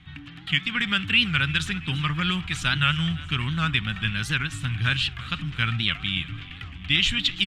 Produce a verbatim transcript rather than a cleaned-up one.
ਖੇਤੀਬਾੜੀ ਮੰਤਰੀ ਨਰਿੰਦਰ ਸਿੰਘ ਤੋਮਰ ਵੱਲੋਂ ਕਿਸਾਨਾਂ ਨੂੰ ਕੋਰੋਨਾ ਦੇ ਮੱਦੇਨਜ਼ਰ ਸੰਘਰਸ਼ ਖਤਮ ਕਰਨ ਦੀ ਅਪੀਲ। ਦੇਸ਼ ਵਿੱਚ